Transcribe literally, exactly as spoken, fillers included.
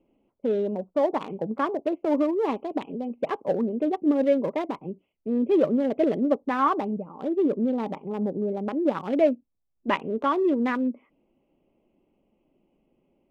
Thì một số bạn cũng có một cái xu hướng là các bạn đang sẽ ấp ủ những cái giấc mơ riêng của các bạn. Ừm, thí dụ như là cái lĩnh vực đó bạn giỏi, ví dụ như là bạn là một người làm bánh giỏi đi, bạn có nhiều năm